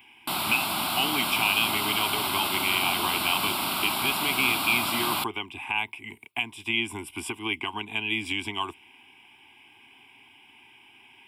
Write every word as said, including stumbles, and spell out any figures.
Not only China, I mean, we know they're developing A I right now, but is this making it easier for them to hack entities and specifically government entities using artificial